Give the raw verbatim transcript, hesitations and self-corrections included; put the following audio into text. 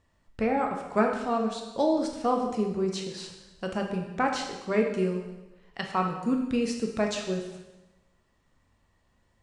Pair of grandfather's oldest velveteen breeches that had been patched a great deal and found a good piece to patch with.